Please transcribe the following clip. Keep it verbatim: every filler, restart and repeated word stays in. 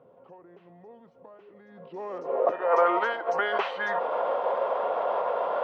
Coding the movie Spike Lee joint. I got a lit bitch, she